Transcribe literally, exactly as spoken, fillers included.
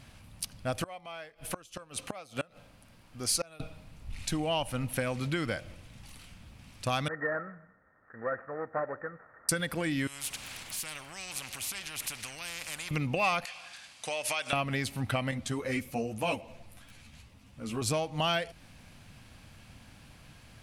Now, throughout my first term as president, the Senate too often failed to do that. Time and again, congressional Republicans cynically used Senate rules and procedures to delay and even block qualified nominees from coming to a full vote. As a result, my